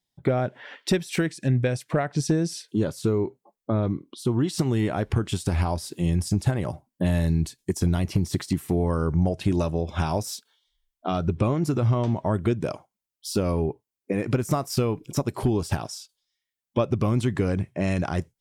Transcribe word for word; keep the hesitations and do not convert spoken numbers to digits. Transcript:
got tips, tricks, and best practices. Yeah. So, um, so recently I purchased a house in Centennial, and it's a nineteen sixty-four multi-level house. Uh, the bones of the home are good though. So, but it's not so, it's not the coolest house, but the bones are good. And I